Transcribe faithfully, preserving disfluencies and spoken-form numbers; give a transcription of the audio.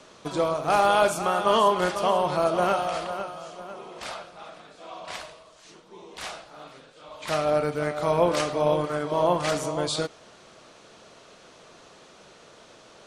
جا از منام تا حلق کرده کاروان ما هزمش